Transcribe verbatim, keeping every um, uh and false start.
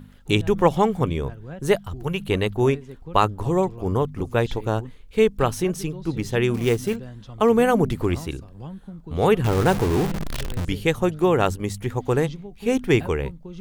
এইটো প্ৰশংসনীয় যে আপুনি কেনেকৈ পাকঘৰৰ কোণত লুকাই থকা সেই প্ৰাচীন ছিংকটো বিচাৰি উলিয়াইছিল আৰু মেৰামতি কৰিছিল। মই ধাৰণা কৰোঁ বিশেষজ্ঞ ৰাজমিস্ত্ৰীসকলে সেইটোৱেই কৰে।